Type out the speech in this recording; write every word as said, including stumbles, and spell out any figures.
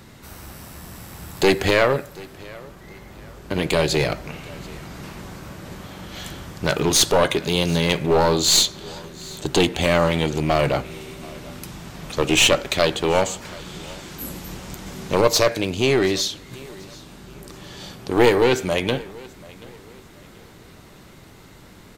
Depower it, and it goes out. And that little spike at the end there was the depowering of the motor. So I'll just shut the K two off. Now what's happening here is the rare earth magnet